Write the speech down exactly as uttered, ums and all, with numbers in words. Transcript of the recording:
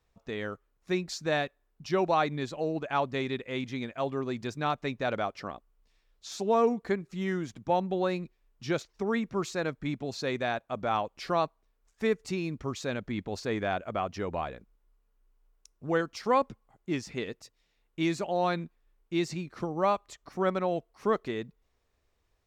there thinks that Joe Biden is old, outdated, aging, and elderly, does not think that about Trump. Slow, confused, bumbling, just three percent of people say that about Trump. fifteen percent of people say that about Joe Biden. Where Trump is hit is on, is he corrupt, criminal, crooked?